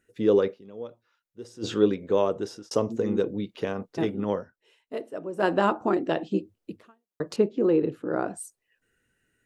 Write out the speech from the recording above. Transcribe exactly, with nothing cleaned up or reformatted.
feel like, you know what, this is really God. This is something mm-hmm. that we can't yeah. ignore. It was at that point that he, he kind of articulated for us